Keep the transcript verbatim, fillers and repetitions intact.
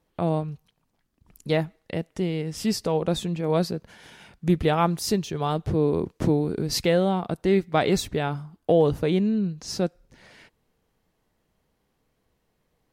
Og ja, at det sidste år, der synes jeg jo også, at vi bliver ramt sindssygt meget på, på skader, og det var Esbjerg året for inden, så